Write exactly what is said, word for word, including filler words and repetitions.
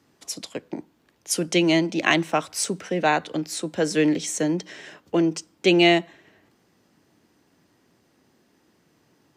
zu drücken. Zu Dingen, die einfach zu privat und zu persönlich sind und Dinge